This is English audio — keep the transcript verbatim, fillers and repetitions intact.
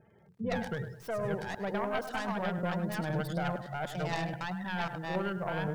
Yeah, so like I'll have time where I'm going to my workshop and I have orders all over